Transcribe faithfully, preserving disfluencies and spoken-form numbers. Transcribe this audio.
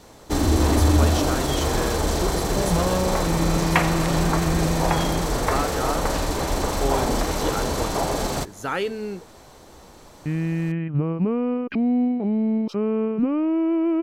holsteinische war da und die Antwort sein